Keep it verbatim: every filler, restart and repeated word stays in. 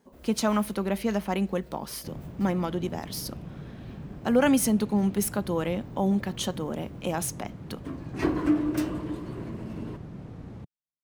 che c'è una fotografia da fare in quel posto, ma in modo diverso. Allora mi sento come un pescatore o un cacciatore e aspetto.